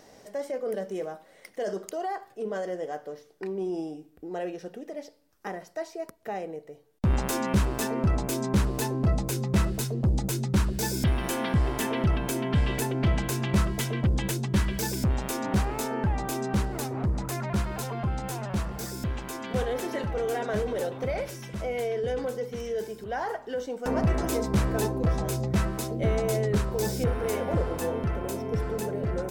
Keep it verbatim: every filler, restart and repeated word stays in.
Anastasia Kondratieva, traductora y madre de gatos. Mi maravilloso Twitter es Anastasia K N T. Bueno, este es el programa número tres. Eh, lo hemos decidido titular Los informáticos explican cosas. Eh, como siempre, bueno, como tenemos costumbre, lo